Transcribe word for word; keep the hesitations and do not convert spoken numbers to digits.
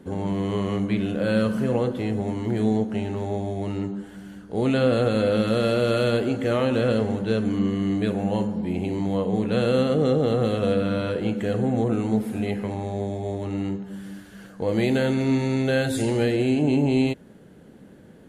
هم بالآخرة هم يوقنون أولئك على هدى من ربهم وأولئك هم المفلحون. ومن الناس من